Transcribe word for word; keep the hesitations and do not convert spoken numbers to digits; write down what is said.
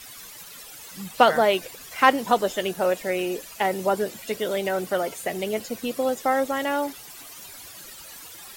but, sure. like, hadn't published any poetry and wasn't particularly known for, like, sending it to people, as far as I know.